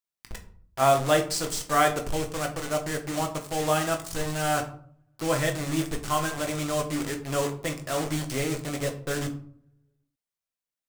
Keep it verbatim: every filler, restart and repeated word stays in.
Uh, like, subscribe the post when I put it up here. If you want the full lineup, then uh, go ahead and leave the comment letting me know if you, if, you know, think L B J is going to get thirty